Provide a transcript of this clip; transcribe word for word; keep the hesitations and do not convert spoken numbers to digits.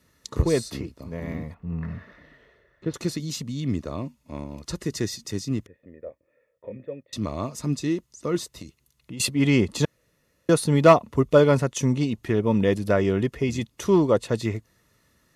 쿠에티. 네. 음. 계속해서 이십이위입니다. 어, 차트에 재, 재진입했습니다. 검정 치마 삼 집 Thirsty. 이십일위 지났습니다. 볼빨간 사춘기 이피 앨범 레드 다이어리 페이지 이가 차지했고